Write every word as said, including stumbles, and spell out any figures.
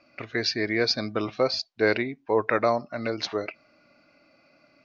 Interface areas in Belfast, Derry, Portadown and elsewhere.